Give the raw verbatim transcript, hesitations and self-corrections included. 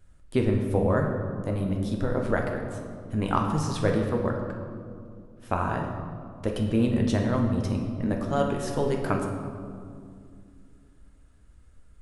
Given four, they name a keeper of records, and the office is ready for work. Five, they convene a general meeting, and the club is fully constituted.